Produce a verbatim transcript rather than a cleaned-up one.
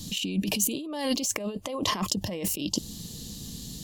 issued because the e-mailer discovered they would have to pay a fee to